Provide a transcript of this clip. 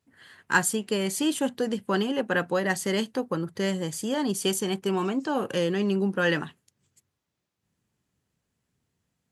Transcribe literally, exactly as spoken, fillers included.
Así que sí, yo estoy disponible para poder hacer esto cuando ustedes decidan y si es en este momento, eh, no hay ningún problema.